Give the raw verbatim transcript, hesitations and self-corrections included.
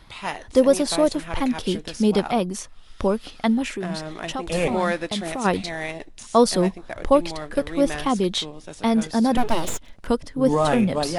There was a sort of pancake made of eggs, pork and mushrooms, um, chopped fine and fried. Also, pork cooked with cabbage and another bass cooked with right, turnips.